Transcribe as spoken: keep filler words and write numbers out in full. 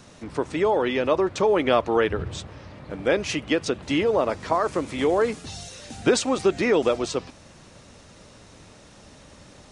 for Fiore and other towing operators. And then she gets a deal on a car from Fiore. This was the deal that was supposed